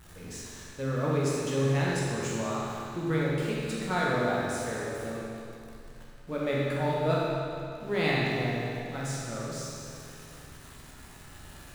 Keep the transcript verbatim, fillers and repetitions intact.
There are always the Johannes bourgeois who bring a Cape to Cairo atmosphere with them. What may be called the Rand Gang, I suppose.